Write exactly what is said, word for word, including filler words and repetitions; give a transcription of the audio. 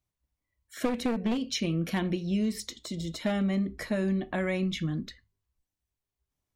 Photobleaching can be used to determine cone arrangement.